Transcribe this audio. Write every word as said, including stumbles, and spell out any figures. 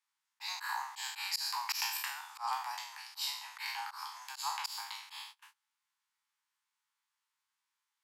Bekannte Äste und Stifte waren bei den Mädchen im Kindergarten besonders beliebt.